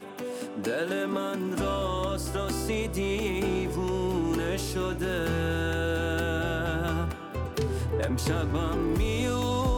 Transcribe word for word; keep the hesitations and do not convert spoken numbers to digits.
دل من راست راستی دیوونه شده، امشبم میو